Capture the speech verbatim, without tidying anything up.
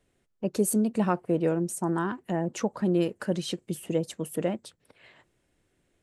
Ya kesinlikle hak veriyorum sana. Ee, çok hani karışık bir süreç bu süreç.